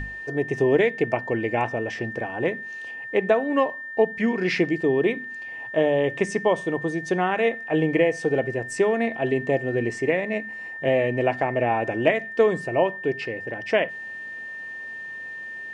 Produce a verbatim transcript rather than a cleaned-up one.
trasmettitore che va collegato alla centrale e da uno o più ricevitori eh, che si possono posizionare all'ingresso dell'abitazione, all'interno delle sirene, eh, nella camera da letto, in salotto, eccetera. Cioè